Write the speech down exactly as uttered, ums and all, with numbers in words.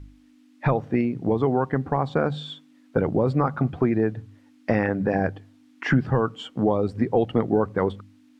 healthy, was a work in process, that it was not completed, and that Truth Hurts was the ultimate work that was